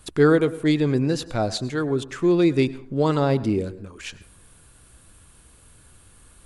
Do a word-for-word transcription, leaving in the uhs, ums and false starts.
Spirit of freedom in this passenger was truly the one idea notion.